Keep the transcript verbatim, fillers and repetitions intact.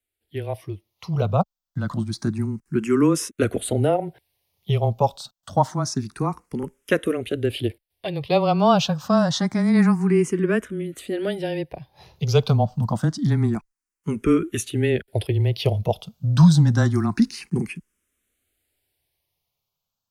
Il rafle tout là-bas. La course du Stadion, le Diolos, la course en armes. Il remporte trois fois ses victoires pendant quatre Olympiades d'affilée. Ah, donc là, vraiment, à chaque fois, à chaque année, les gens voulaient essayer de le battre, mais finalement, ils n'y arrivaient pas. Exactement. Donc en fait, il est meilleur. On peut estimer, entre guillemets, qu'il remporte douze médailles olympiques. Donc